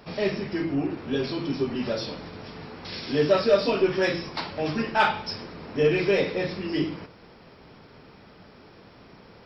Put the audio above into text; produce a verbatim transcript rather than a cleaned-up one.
ainsi que pour les autres obligations. Les associations de presse ont pris acte des regrets exprimés